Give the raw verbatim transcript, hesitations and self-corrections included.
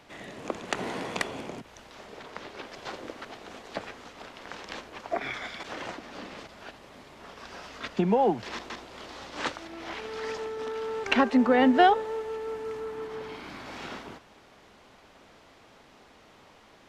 He moved. Captain Granville?